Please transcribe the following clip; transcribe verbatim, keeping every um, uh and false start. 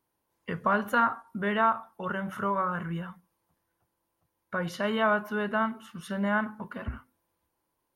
Epaltza bera horren froga garbia, paisaia batzuetan zuzenean okerra.